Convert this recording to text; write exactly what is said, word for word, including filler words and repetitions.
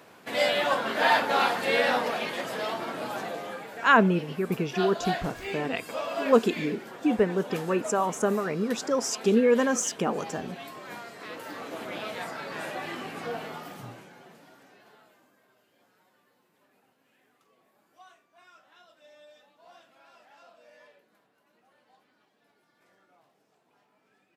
I'm even here because you're too pathetic. Look at you. You've been lifting weights all summer and you're still skinnier than a skeleton.